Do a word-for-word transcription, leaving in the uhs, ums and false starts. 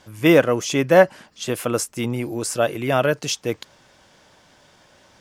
vê rewşê de ji Filistînî û İsraîliyan re tiştek